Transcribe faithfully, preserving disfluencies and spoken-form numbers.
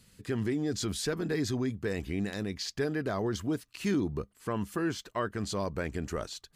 The convenience of seven days a week banking and extended hours with Cube from First Arkansas Bank and Trust.